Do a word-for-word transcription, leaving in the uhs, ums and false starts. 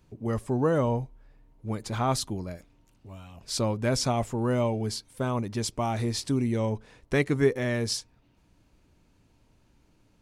where Pharrell went to high school at. Wow. So that's how Pharrell was founded, just by his studio. Think of it as